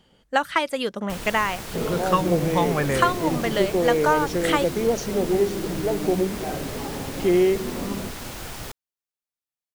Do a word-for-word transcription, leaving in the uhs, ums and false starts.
แล้วใครจะอยู่ตรงไหนก็ได้เข้ามุมห้องไปเลยเข้ามุมไปเลยแล้วก็ใคร